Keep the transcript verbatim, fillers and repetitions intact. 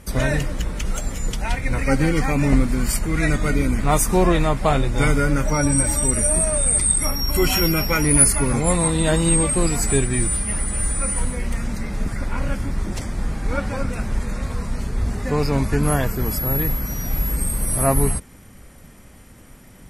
Нападение, по-моему, скорую нападение. На скорую напали, да? Да, да, напали на скорую. Точно напали на скорую. Вон, они его тоже теперь бьют. Тоже он пинает его, смотри. Работает.